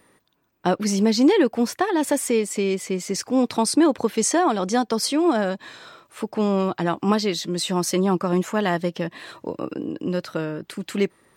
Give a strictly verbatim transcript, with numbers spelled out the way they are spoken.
Euh, vous imaginez le constat, là, ça c'est, c'est, c'est, c'est ce qu'on transmet aux professeurs, on leur dit attention, euh, faut qu'on... Alors moi j'ai, je me suis renseignée encore une fois là avec euh, notre, euh, tous les